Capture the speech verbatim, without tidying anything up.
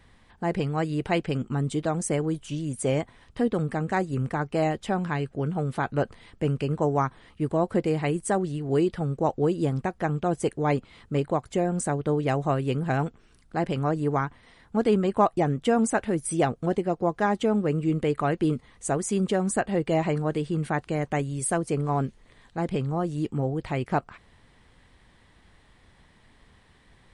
賴皮埃爾批評民主黨社會主義者推動更加嚴格嘅槍械管控法律，並警告話，如果佢哋喺州議會同國會贏得更多席位，美國將受到有害影響。賴皮埃爾話，我哋美國人將失去自由，我哋嘅國家將永遠被改變。首先將失去嘅係我哋憲法嘅第二修正案。賴皮埃爾冇提及